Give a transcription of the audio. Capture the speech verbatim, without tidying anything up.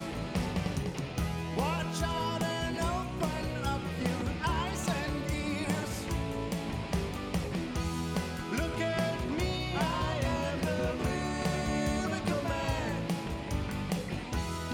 Watch out and open up your eyes and ears. Look at me, I am the miracle man.